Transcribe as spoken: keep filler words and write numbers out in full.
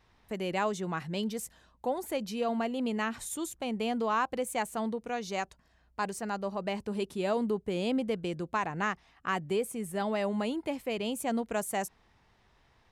Federal Gilmar Mendes concedia uma liminar suspendendo a apreciação do projeto. Para o senador Roberto Requião, do P M D B do Paraná, a decisão é uma interferência no processo